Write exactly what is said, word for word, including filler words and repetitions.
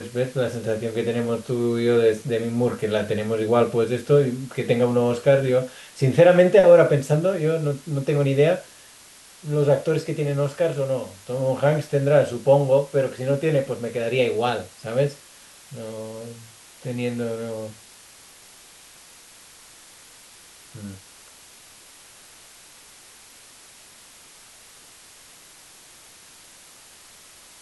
¿Ves? La sensación que tenemos tú y yo de Demi Moore, que la tenemos igual, pues esto, que tenga un nuevo Oscar, yo, sinceramente ahora pensando, yo no, no tengo ni idea los actores que tienen Oscars o no. Tom Hanks tendrá, supongo, pero que si no tiene, pues me quedaría igual, ¿sabes? No, teniendo, no... Mm.